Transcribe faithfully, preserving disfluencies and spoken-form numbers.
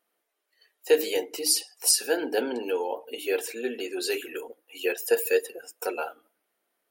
Tadyant-is tessban-d amennuɣ gar tlelli d uzaglu, gar tafat d ṭṭlam.